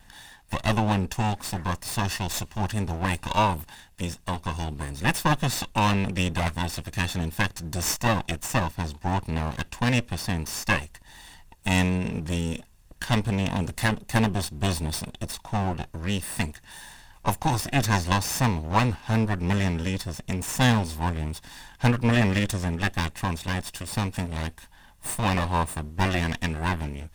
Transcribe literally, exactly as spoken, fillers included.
The other one talks about the social support in the wake of these alcohol bans. Let's focus on the diversification. In fact, Distell itself has brought now a twenty percent stake in the company and the can- cannabis business. It's called Rethink. Of course, it has lost some one hundred million litres in sales volumes. one hundred million litres in liquor translates to something like four and a half a billion in revenue.